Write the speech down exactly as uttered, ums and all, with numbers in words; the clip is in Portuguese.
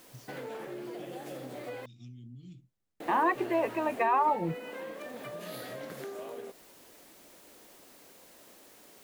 Ah, que, de... que legal!